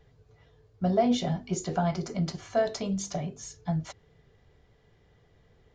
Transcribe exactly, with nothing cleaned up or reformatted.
Malaysia is divided into thirteen states and